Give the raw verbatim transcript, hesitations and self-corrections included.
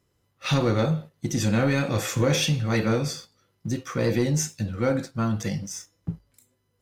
However, it is an area of rushing rivers, deep ravines and rugged mountains.